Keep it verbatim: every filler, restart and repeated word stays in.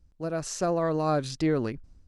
Let us sell our lives dearly.